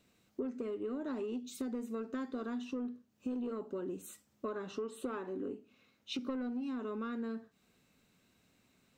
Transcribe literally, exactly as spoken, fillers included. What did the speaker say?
Ulterior, aici s-a dezvoltat orașul Heliopolis, orașul soarelui, și colonia romană